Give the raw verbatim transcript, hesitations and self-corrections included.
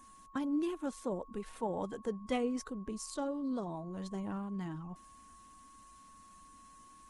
I never thought before that the days could be so long as they are now.